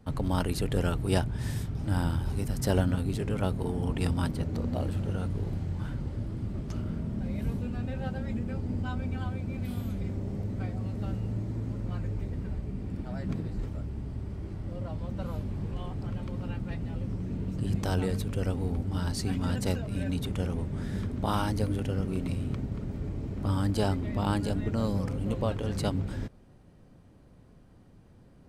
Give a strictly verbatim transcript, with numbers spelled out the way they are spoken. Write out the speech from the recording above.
kemari saudaraku ya. Nah kita jalan lagi saudaraku, dia macet total saudaraku. Kita lihat saudaraku, masih macet ini saudaraku, panjang saudaraku, ini panjang panjang bener ini, padahal jam